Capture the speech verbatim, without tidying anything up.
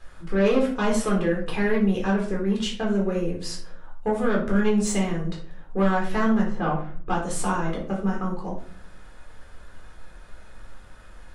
Brave Icelander carried me out of the reach of the waves, over a burning sand, where I found myself by the side of my uncle.